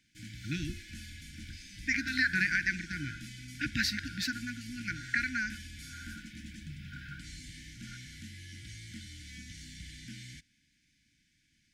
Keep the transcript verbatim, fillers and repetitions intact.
Halo? Ini kita lihat dari ayat yang pertama. Apa sih kok bisa tentang keuangan? Karena